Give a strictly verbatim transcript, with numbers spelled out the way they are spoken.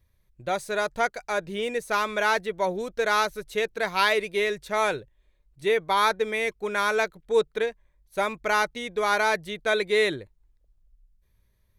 दशरथक अधीन साम्राज्य बहुत रास क्षेत्र हारि गेल छल, जे बादमे कुणालक पुत्र सम्प्राति द्वारा जीतल गेल।